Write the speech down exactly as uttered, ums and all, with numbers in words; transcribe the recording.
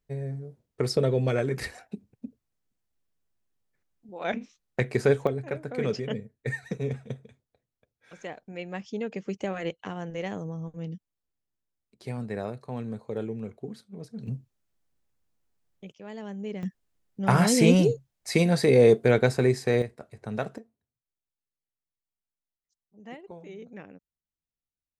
Eh, persona con mala letra. Bueno, Hay que saber jugar las cartas que uno tiene. o sea, me imagino que fuiste abare- abanderado más o menos. ¿Qué abanderado es como el mejor alumno del curso? Algo así, ¿no? El que va a la bandera. ¿No Ah, hay ahí? sí. Sí, no sé, eh, pero acá se le dice esta- estandarte. Es como, Darte. No, no.